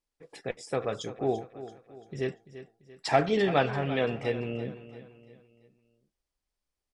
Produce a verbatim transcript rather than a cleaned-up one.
가 있어가지고 이제 자기 일만 하면 되는